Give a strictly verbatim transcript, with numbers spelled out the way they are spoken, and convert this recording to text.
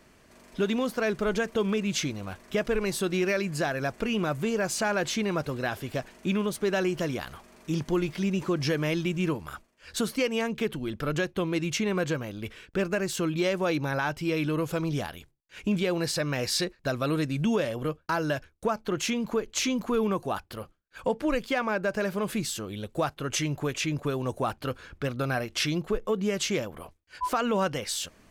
Lo dimostra il progetto Medicinema, che ha permesso di realizzare la prima vera sala cinematografica in un ospedale italiano, il Policlinico Gemelli di Roma. Sostieni anche tu il progetto Medicinema Gemelli per dare sollievo ai malati e ai loro familiari. Invia un sms dal valore di due euro al quattro cinque cinque uno quattro oppure chiama da telefono fisso il quattro cinque cinque uno quattro per donare cinque o dieci euro. Fallo adesso.